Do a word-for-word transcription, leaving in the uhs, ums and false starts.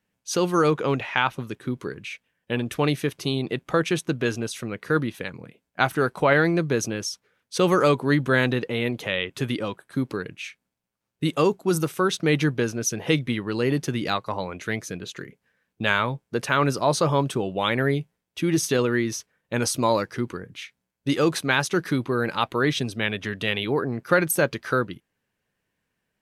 Silver Oak owned half of the cooperage, and in twenty fifteen, it purchased the business from the Kirby family. After acquiring the business, Silver Oak rebranded A and K to the Oak Cooperage. The Oak was the first major business in Higbee related to the alcohol and drinks industry. Now, the town is also home to a winery, two distilleries, and a smaller cooperage. The Oak's master cooper and operations manager Danny Orton credits that to Kirby.